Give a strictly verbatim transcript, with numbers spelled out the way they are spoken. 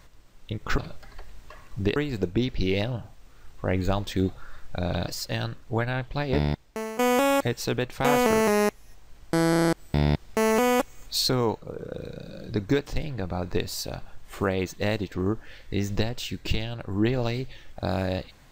increase the B P M, for example, to uh, and when I play it, it's a bit faster. So uh, the good thing about this uh, phrase editor is that you can really uh,